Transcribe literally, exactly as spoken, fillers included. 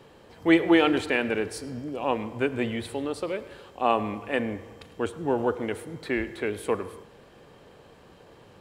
We, we understand that it's um, the, the usefulness of it, um, and we're, we're working to, to, to sort of